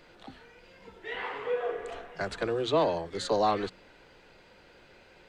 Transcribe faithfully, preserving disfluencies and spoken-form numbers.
That's going to resolve. This will allow him to